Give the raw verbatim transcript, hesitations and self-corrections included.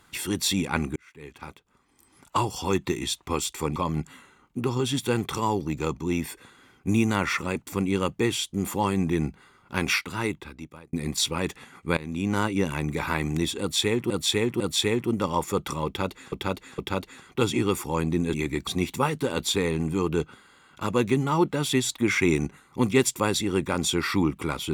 Fritzi angestellt hat. Auch heute ist Post von kommen, doch es ist ein trauriger Brief. Nina schreibt von ihrer besten Freundin. Ein Streit hat die beiden entzweit, weil Nina ihr ein Geheimnis erzählt, erzählt, erzählt und darauf vertraut hat, hat, hat, dass ihre Freundin es ihr nicht weitererzählen würde. Aber genau das ist geschehen, und jetzt weiß ihre ganze Schulklasse